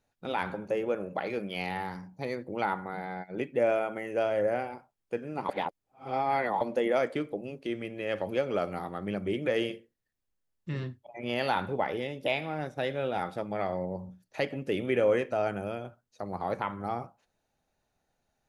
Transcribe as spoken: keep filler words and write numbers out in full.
Nó làm công ty bên quận bảy gần nhà, thấy cũng làm uh, leader manager rồi đó, tính học gặp nó. Công ty đó trước cũng kêu Min phỏng vấn lần rồi mà Min làm biến đi. Ừ. Nghe làm thứ bảy ấy, chán quá, thấy nó làm xong bắt đầu thấy cũng tiện video editor nữa, xong rồi hỏi thăm nó.